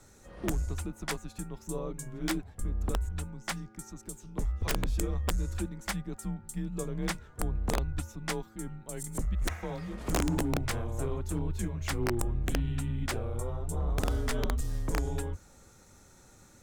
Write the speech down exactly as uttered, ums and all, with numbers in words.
Und das letzte, was ich dir noch sagen will: Mit dreizehn Jahren Musik ist das Ganze noch peinlicher. In der Trainingsliga zu gelangen und dann bist du noch im eigenen Beat gefahren. Du machst Autotune schon wieder mal.